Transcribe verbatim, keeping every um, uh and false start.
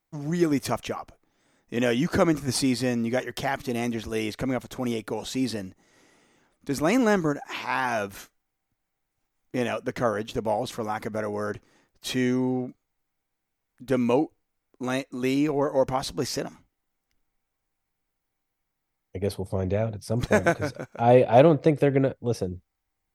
really tough job. You know, you come into the season, you got your captain, Anders Lee, he's coming off a twenty-eight goal season. Does Lane Lambert have, you know, the courage, the balls, for lack of a better word, to demote Lee or, or possibly sit him? I guess we'll find out at some point, because I, I don't think they're going to – listen,